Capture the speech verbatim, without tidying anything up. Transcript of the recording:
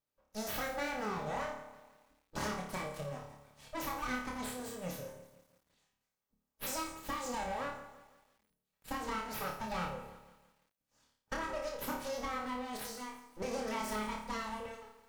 İnsanlar ne oluyor? Daha tehlikeli oluyor. Mesela bir arkadaşınızı düşünün. Size söz veriyor. Söz vermiş saatte gelmiyor. Ama bir gün çok iyi davranıyor size. Bir gün rezalet davranıyor.